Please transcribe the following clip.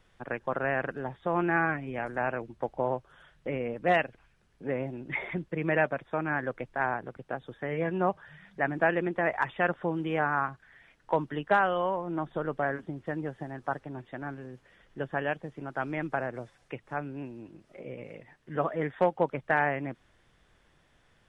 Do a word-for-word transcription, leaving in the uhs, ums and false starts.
recorrer la zona y hablar un poco, eh, ver de, en primera persona lo que está lo que está sucediendo. Lamentablemente ayer fue un día complicado, no solo para los incendios en el Parque Nacional Los Alerces, sino también para los que están, eh, lo, el foco que está en el